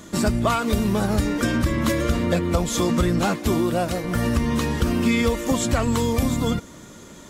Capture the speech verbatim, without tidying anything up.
Do animal é tão sobrenatural que ofusca a luz do